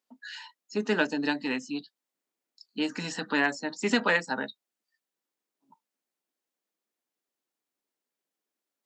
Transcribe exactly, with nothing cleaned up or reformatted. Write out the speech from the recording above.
sí te lo tendrían que decir. Y es que sí se puede hacer, sí se puede saber.